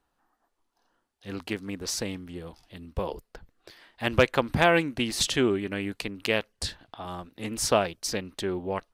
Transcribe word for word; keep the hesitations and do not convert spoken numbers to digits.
It'll give me the same view in both. And by comparing these two, you know, you can get um, insights into what